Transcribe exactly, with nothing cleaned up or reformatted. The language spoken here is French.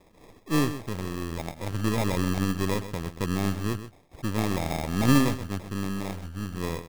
et sur la R D A, l'Allemagne de l'Est, avec un enjeu suivant la manière dont ces mémoires vivent